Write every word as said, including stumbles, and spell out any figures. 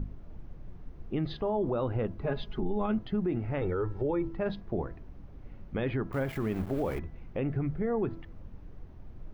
Install wellhead test tool on tubing hanger void test port. Measure pressure in void and compare with